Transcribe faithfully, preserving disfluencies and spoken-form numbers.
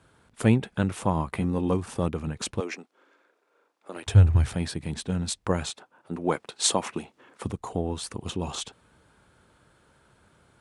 Faint and far came the low thud of an explosion. Then I turned my face against Ernest's breast and wept softly for the cause that was lost.